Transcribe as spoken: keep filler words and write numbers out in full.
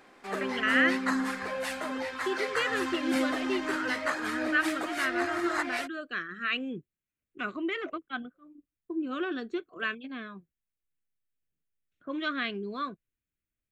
Hành lá. Chị không biết là chị vừa nãy đi chợ là chợ hàng rong mà cái bà bán rau thơm đã đưa cả hành. Bảo không biết là có cần không? Không nhớ là lần trước cậu làm như nào. Không cho hành đúng không?